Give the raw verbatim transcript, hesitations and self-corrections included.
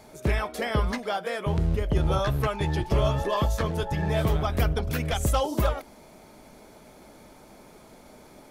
Downtown Jugadero, give you love, fronted your drugs, large sums of dinero. I got them bleak, I sold up.